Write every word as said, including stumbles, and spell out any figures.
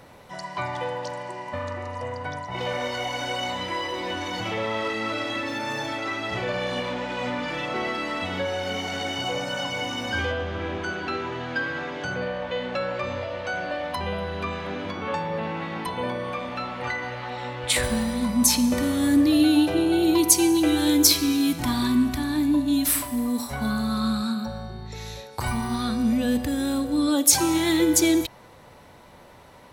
纯情的你已经远去，淡淡一幅画，狂热的我渐渐